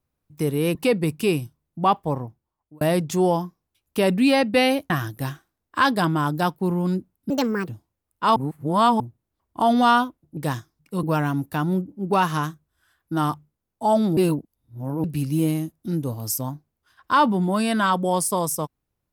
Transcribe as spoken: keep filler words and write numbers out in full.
tere eke bekee gbapụrụ wee jụọ, kedu ebe na-aga? Aga m agakwuru ndị mmadụ. Agwụ ọhụrụ ọnwa ga gwara m ka m gwa ha na ọnwụ nwụrụ bilie ndụ ọzọ. Abụ m onye na-agba ọsọ ọsọ